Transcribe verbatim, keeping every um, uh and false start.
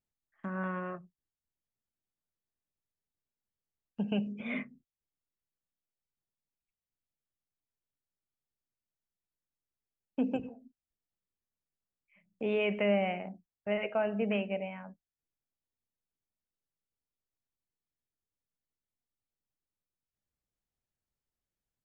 हाँ। ये तो है। वैसे कौन सी देख रहे हैं आप?